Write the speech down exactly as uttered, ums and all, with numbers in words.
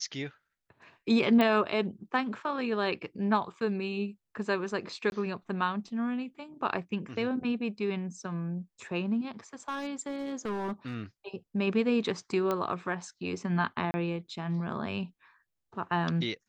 Skew. Yeah, no, and thankfully, like not for me because I was like struggling up the mountain or anything, but I think they Mm-hmm. were maybe doing some training exercises or Mm. may- maybe they just do a lot of rescues in that area generally. But um, Yeah.